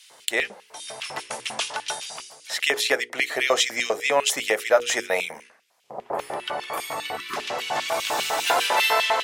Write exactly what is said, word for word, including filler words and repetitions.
Και σκέψη για διπλή χρέωση διοδίων στη γέφυρα του Σιδνεϊ.